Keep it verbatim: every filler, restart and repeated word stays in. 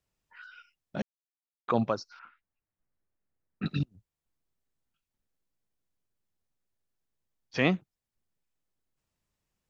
Ay, compas. ¿Sí?